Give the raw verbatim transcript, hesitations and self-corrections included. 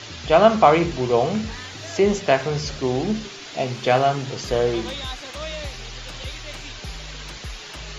Jalan Pari Burong, Saint Stephen's School, and Jalan Berseri.